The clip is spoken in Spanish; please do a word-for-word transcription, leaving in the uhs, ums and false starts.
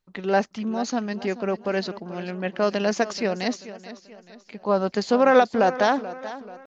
Porque lastimosamente yo creo por eso, como en el mercado de las acciones, que cuando te sobra la plata,